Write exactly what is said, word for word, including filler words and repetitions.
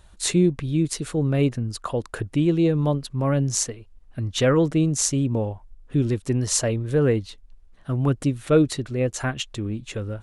two beautiful maidens called Cordelia Montmorency and Geraldine Seymour, who lived in the same village and were devotedly attached to each other.